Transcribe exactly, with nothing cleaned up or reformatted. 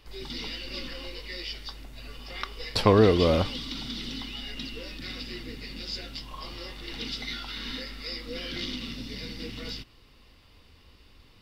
头有个。